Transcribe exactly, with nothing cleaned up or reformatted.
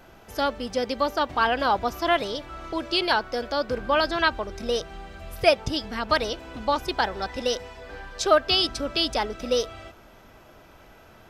विजय दिवस पालन अवसर में पुटिन अत्यंत दुर्बल जना पड़ुथिले। से ठीक भाव में बसी पारु नथिले, छोटे छोटे चलुथिले।